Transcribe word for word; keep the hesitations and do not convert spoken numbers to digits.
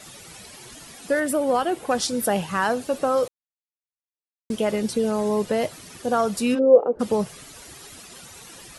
There's a lot of questions I have about get into in a little bit, but I'll do a couple of